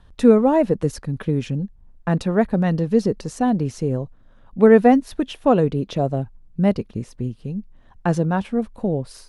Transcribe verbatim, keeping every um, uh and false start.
To arrive at this conclusion, and to recommend a visit to Sandyseal, were events which followed each other, medically speaking, as a matter of course.